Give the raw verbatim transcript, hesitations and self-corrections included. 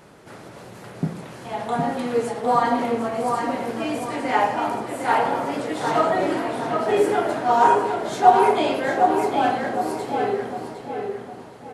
And one of you is one and one is two. Please do that. Um, silently, just show them. Please don't talk. Show your neighbor who's one or who's two.